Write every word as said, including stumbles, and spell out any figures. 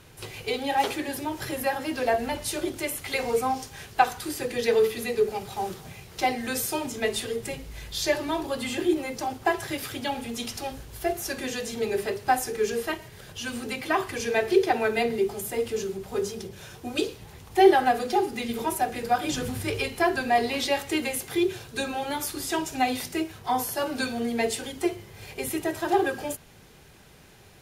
et miraculeusement préservé de la maturité sclérosante par tout ce que j'ai refusé de comprendre. Quelle leçon d'immaturité! Chers membres du jury, n'étant pas très friands du dicton « Faites ce que je dis, mais ne faites pas ce que je fais », je vous déclare que je m'applique à moi-même les conseils que je vous prodigue. Oui, tel un avocat vous délivrant sa plaidoirie, je vous fais état de ma légèreté d'esprit, de mon insouciante naïveté, en somme de mon immaturité. Et c'est à travers le conseil